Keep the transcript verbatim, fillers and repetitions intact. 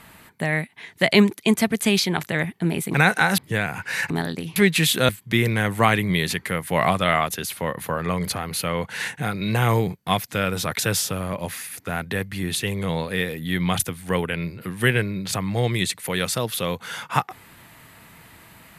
their the im- interpretation of their amazing and I, I, yeah. melody. We just have uh, been uh, writing music uh, for other artists for, for a long time. So uh, now, after the success uh, of that debut single, uh, you must have wrote and written some more music for yourself. So. How,